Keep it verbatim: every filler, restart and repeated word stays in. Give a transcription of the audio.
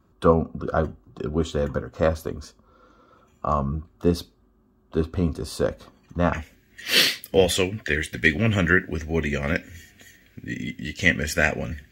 don't, I wish they had better castings. Um, this, this paint is sick. Now, also, there's the big one hundred with Woody on it. You can't miss that one.